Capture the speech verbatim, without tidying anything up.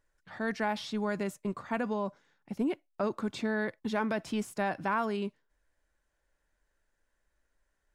her dress, she wore this incredible, I think, haute couture Giambattista Valli.